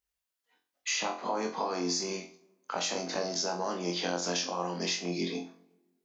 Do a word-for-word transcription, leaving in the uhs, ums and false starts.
شب‌های پاییزی قشنگ‌ترین زمانیه که ازش آرامش می‌گیری.